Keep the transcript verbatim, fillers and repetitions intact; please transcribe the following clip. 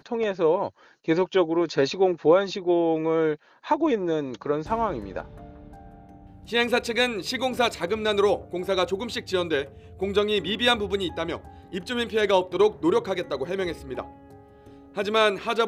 통해서 계속적으로 재시공, 보완 시공을 하고 있는 그런 상황입니다. 시행사 측은 시공사 자금난으로 공사가 조금씩 지연돼 공정이 미비한 부분이 있다며 입주민 피해가 없도록 노력하겠다고 해명했습니다. 하지만 하자